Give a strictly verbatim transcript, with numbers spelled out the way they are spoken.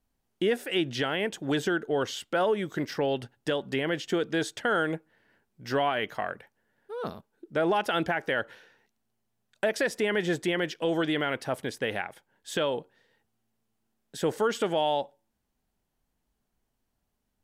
If a giant, wizard, or spell you controlled dealt damage to it this turn, draw a card. Oh. There's a lot to unpack there. Excess damage is damage over the amount of toughness they have. So, so first of all,